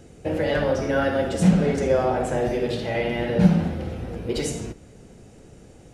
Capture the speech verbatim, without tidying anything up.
And for animals, you know, and like just a couple years ago I decided to be a vegetarian, and it just